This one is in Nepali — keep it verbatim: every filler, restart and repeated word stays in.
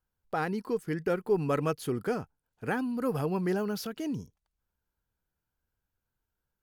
पानीको फिल्टरको मर्मत शुल्क राम्रो भाउमा मिलाउन सकेँ नि।